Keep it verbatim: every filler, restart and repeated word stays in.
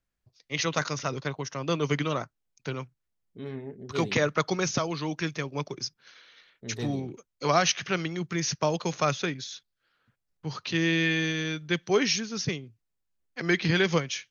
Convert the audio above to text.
a gente não tá cansado, eu quero continuar andando, eu vou ignorar, entendeu? Uhum, Porque eu quero pra começar o jogo que ele tem alguma coisa. Entendi. Tipo, eu acho que pra mim o principal que eu faço é isso. Porque depois disso, assim, é meio que irrelevante.